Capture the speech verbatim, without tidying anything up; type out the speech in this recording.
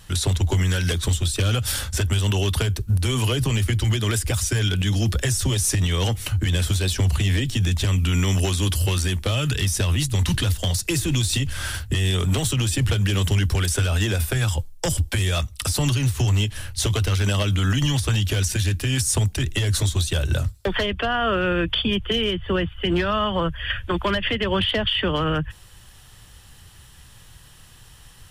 le centre communal d'action sociale. Cette maison de retraite devrait en effet tomber dans l'escarcelle du groupe S O S Senior, une association privée qui détient de nombreux autres EHPAD et services dans toute la France. Et ce dossier, et dans ce dossier plane bien entendu pour les salariés l'affaire Orpea. Sandrine Fournier, secrétaire générale de l'Union syndicale C G T, Santé et Action sociale. On ne savait pas euh, qui était S O S Senior, donc on a fait des recherches sur... Euh